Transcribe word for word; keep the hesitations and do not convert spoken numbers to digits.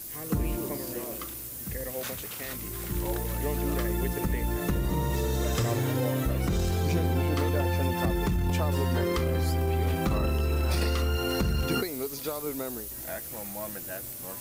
Halloween come around, you get a whole bunch of candy. Oh, you don't do that, you wait till the day after. We should make that a trending topic. Childhood memories. Doing, what's a childhood memory? Ask my mom and dad.